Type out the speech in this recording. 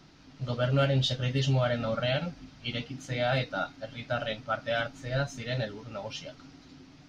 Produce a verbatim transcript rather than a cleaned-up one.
Gobernuaren sekretismoaren aurrean, irekitzea eta herritarren parte-hartzea ziren helburu nagusiak.